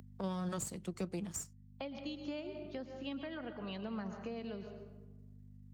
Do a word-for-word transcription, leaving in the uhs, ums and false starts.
O no sé, ¿tú qué opinas? El D J yo siempre lo recomiendo más que los